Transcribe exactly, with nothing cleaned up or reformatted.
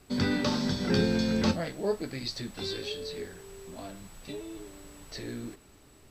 Alright, work with these two positions here. One, two,